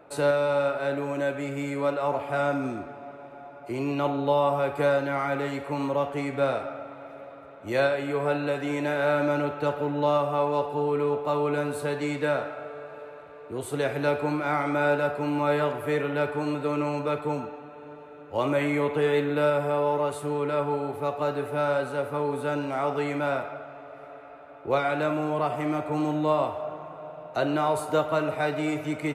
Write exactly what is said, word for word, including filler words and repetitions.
تساءلون به والأرحام إن الله كان عليكم رقيبا يا أيها الذين آمنوا اتقوا الله وقولوا قولا سديدا يصلح لكم أعمالكم ويغفر لكم ذنوبكم ومن يطع الله ورسوله فقد فاز فوزا عظيما. واعلموا رحمكم الله أن أصدق الحديث كتاب